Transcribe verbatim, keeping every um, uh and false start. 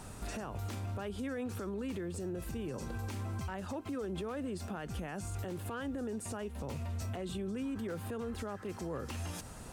health by hearing from leaders in the field. I hope you enjoy these podcasts and find them insightful as you lead your philanthropic work.